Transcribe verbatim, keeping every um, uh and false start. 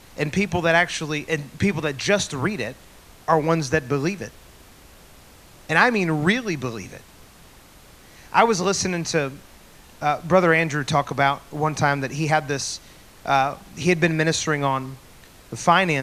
And people that actually, and people that just read it are ones that believe it. And I mean really believe it. I was listening to uh, Brother Andrew talk about one time that he had this, uh, he had been ministering on the finance